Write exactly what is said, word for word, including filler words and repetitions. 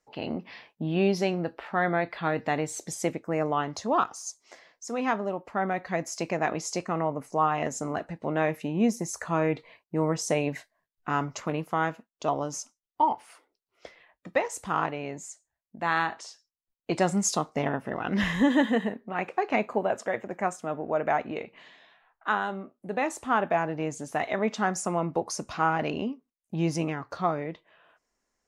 using the promo code that is specifically aligned to us. So we have a little promo code sticker that we stick on all the flyers and let people know if you use this code, you'll receive um, twenty-five dollars off. The best part is that it doesn't stop there, everyone. Like, okay, cool, that's great for the customer, but what about you? Um, the best part about it is, is that every time someone books a party using our code,